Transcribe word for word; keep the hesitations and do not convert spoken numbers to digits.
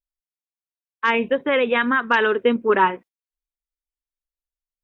A esto se le llama valor temporal.